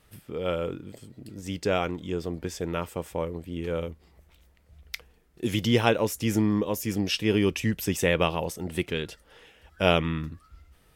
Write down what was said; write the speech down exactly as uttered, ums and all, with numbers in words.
äh, sieht da an ihr so ein bisschen nachverfolgen, wie, äh, wie die halt aus diesem, aus diesem Stereotyp sich selber raus entwickelt. Ähm,